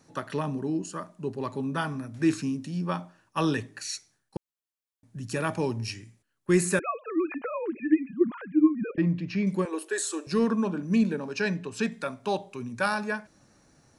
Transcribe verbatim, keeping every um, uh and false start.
clamorosa dopo la condanna definitiva all'ex. Dichiara Poggi. Questa è venticinque, nello stesso giorno del millenovecentosettantotto in Italia,